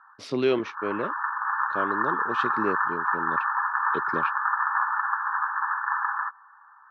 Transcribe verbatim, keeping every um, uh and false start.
Asılıyormuş böyle karnından. O şekilde yapılıyormuş onlar. Etler.